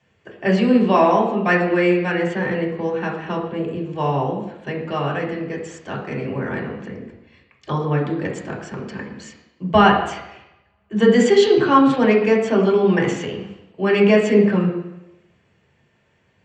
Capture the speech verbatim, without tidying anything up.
As you evolve, and by the way, Vanessa and Nicole have helped me evolve. Thank God I didn't get stuck anywhere, I don't think. Although I do get stuck sometimes. But the decision comes when it gets a little messy, when it gets incomplete.